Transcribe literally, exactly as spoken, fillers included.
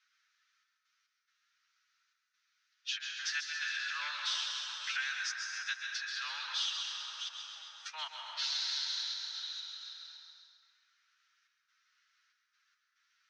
Transit is also transit is also false.